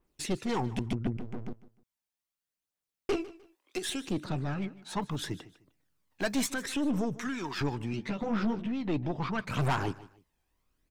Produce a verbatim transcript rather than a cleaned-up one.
société en deux. Et ceux qui travaillent sans posséder. La distinction ne vaut plus aujourd'hui, car aujourd'hui les bourgeois travaillent.